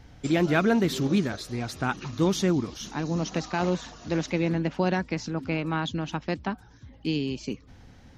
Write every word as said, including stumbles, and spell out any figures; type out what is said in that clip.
Miriam, ya hablan de subidas de hasta dos euros. Algunos pescados de los que vienen de fuera, que es lo que más nos afecta, y sí,